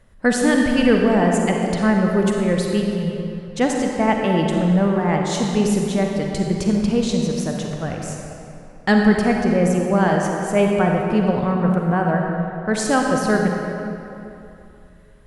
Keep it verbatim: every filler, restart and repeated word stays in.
Her son Peter was, at the time of which we are speaking, just at that age when no lad should be subjected to the temptations of such a place. Unprotected as he was, save by the feeble arm of a mother, herself a servant